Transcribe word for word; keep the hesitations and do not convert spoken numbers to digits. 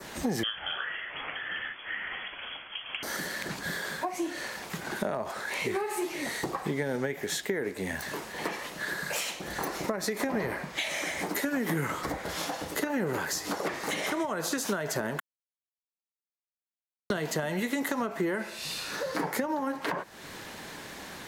Roxy. Oh, you, Roxy. You're gonna make her scared again. Roxy, come here. Come here, girl. Come here, Roxy. Come on, it's just nighttime. Nighttime. You can come up here. Come on.